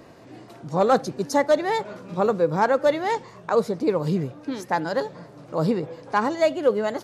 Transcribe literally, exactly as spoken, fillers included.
भल चिकित्सा करेंगे भल व्यवहार करेंगे आउ सेठी रहिबे स्थान रे रहिबे ताहले जाकि रोगी माने